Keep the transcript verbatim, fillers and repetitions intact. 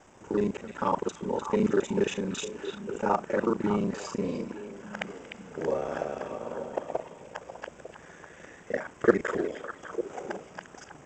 we can accomplish the most dangerous missions without ever being seen. Wow. Yeah, pretty cool.